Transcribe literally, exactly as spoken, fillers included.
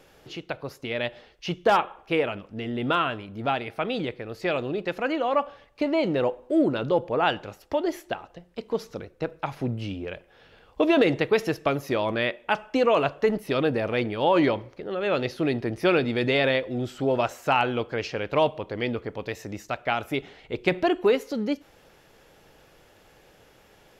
città costiere, città che erano nelle mani di varie famiglie che non si erano unite fra di loro, che vennero una dopo l'altra spodestate e costrette a fuggire. Ovviamente questa espansione attirò l'attenzione del regno Oyo, che non aveva nessuna intenzione di vedere un suo vassallo crescere troppo, temendo che potesse distaccarsi, e che per questo decise